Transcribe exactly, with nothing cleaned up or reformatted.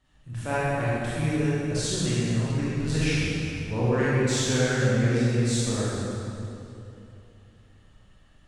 In fact, I could feel it assuming an oblique position, lowering its stern and raising its spur.